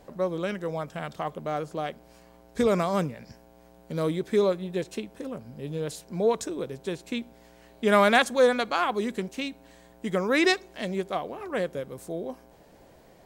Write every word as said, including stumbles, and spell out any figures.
Brother Lineker one time talked about it's like peeling an onion. You know, you peel it, you just keep peeling. There's more to it. It's just keep, you know, and that's where in the Bible you can keep, you can read it, and you thought, well, I read that before.